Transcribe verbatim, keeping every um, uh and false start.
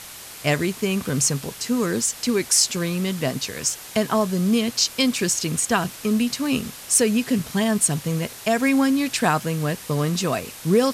Everything from simple tours to extreme adventures and all the niche, interesting stuff in between. So you can plan something that everyone you're traveling with will enjoy. Real